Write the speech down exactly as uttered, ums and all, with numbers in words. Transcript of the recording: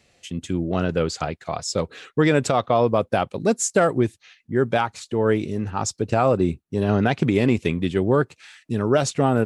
to one of those high costs. So we're going to talk all about that, but let's start with your backstory in hospitality, you know, and that could be anything. Did you work in a restaurant